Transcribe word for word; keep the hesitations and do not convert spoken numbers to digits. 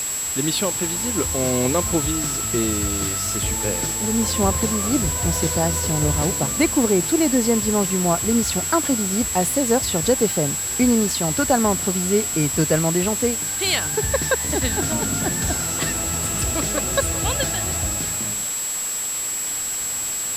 L'émission imprévisible, on improvise et c'est super. L'émission imprévisible, on ne sait pas si on l'aura ou pas. Découvrez tous les deuxièmes dimanches du mois l'émission imprévisible à seize heures sur Jet F M. Une émission totalement improvisée et totalement déjantée. Rien. Ça fait longtemps.